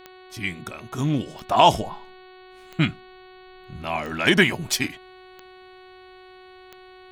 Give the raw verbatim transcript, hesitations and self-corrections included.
竟敢跟我搭话，哼，哪儿来的勇气？